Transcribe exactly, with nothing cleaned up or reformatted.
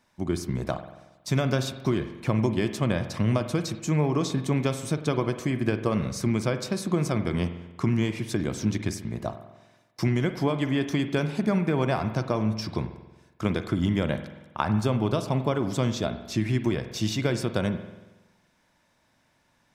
보겠습니다. 지난달 십구일 경북 예천의 장마철 집중호우로 실종자 수색 작업에 투입이 됐던 스무 살 최수근 상병이 급류에 휩쓸려 순직했습니다. 국민을 구하기 위해 투입된 해병대원의 안타까운 죽음. 그런데 그 이면에 안전보다 성과를 우선시한 지휘부의 지시가 있었다는